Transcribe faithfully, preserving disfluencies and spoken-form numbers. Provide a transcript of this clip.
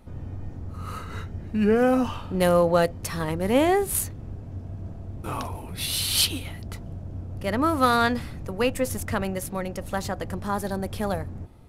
Yeah? Know what time it is? Oh, shit. Get a move on. The waitress is coming this morning to flesh out the composite on the killer.